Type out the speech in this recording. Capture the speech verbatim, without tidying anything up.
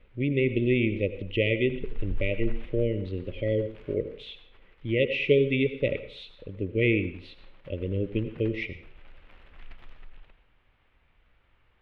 We may believe that the jagged and battered forms of the hard quartz yet show the effects of the waves of an open ocean.